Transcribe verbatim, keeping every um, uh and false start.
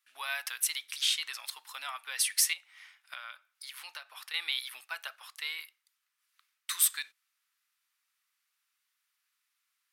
boîte, tu sais, les clichés des entrepreneurs un peu à succès, euh, ils vont t'apporter, mais ils vont pas t'apporter tout ce que